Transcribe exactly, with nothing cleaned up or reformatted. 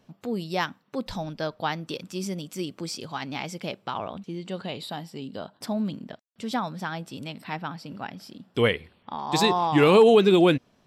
不一样不同的观点，即使你自己不喜欢你还是可以包容，其实就可以算是一个聪明的。就像我们上一集那个开放性关系，对、哦、就是有人会问这个问题，